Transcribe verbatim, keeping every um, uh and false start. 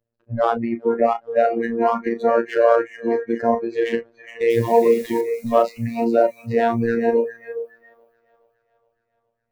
Not be forgotten that when rockets are charged with the composition, a hollow tube must be left down their middle.